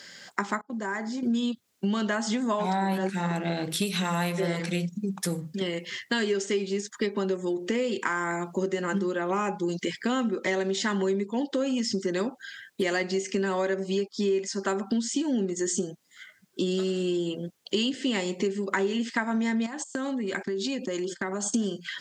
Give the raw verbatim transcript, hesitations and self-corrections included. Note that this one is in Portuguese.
a faculdade me mandasse de volta pro Ai, Brasil. cara, que raiva, não É, acredito. é. Não, e eu sei disso porque quando eu voltei, a coordenadora lá do intercâmbio, ela me chamou e me contou isso, entendeu? E ela disse que na hora via que ele só tava com ciúmes, assim. E, e, enfim, aí teve, aí ele ficava me ameaçando, e acredita? Ele ficava assim,